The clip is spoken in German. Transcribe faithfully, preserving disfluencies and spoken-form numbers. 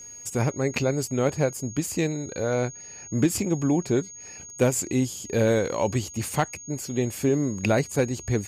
Da hat mein kleines Nerdherz ein bisschen, äh, ein bisschen geblutet, dass ich, äh, ob ich die Fakten zu den Filmen gleichzeitig per